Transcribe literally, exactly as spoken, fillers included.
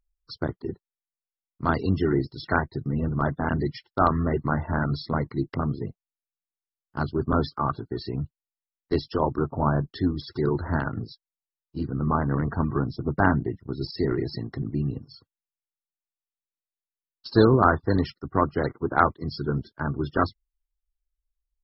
expected. My injuries distracted me, and my bandaged thumb made my hand slightly clumsy. As with most artificing, this job required two skilled hands. Even the minor encumbrance of a bandage was a serious inconvenience. Still, I finished the project without incident and was just